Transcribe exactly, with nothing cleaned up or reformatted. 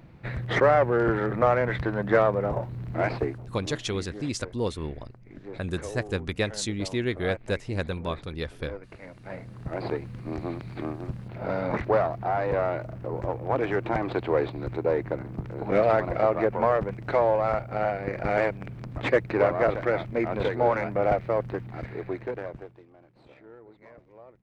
Shriver is not interested in the job at all. I see. The conjecture was at least a plausible one, and the detective began to seriously regret that he had embarked on the affair. I see. Mm-hmm, mm-hmm. Uh, well, I, uh, what is your time situation today? Well, I, I'll get Marvin to call. I, I, I haven't checked it. Well, I've got I'll a press check, meeting I'll this morning, but I felt that if we could have fifteen minutes. Sure, we can have a lot of